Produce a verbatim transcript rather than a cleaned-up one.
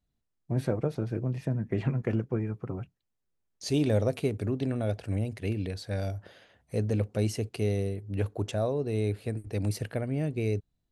Muy sabroso, según dicen, que yo nunca lo he podido probar. Sí, la verdad es que Perú tiene una gastronomía increíble, o sea, es de los países que yo he escuchado de gente muy cercana mía que